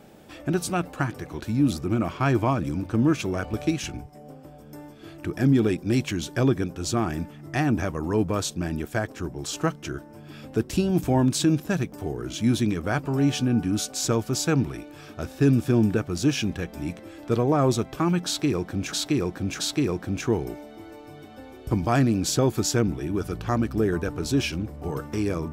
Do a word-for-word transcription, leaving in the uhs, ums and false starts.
and it's not practical to use them in a high-volume commercial application. To emulate nature's elegant design and have a robust manufacturable structure, the team formed synthetic pores using evaporation-induced self-assembly, a thin film deposition technique that allows atomic scale, con scale, con scale control. Combining self-assembly with atomic layer deposition, or A L